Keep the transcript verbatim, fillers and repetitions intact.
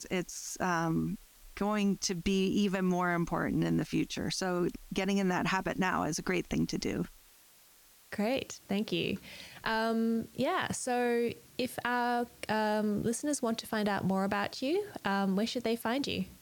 it's um, going to be even more important in the future. So getting in that habit now is a great thing to do. Great. Thank you. Um, yeah. So if our um, listeners want to find out more about you, um, where should they find you?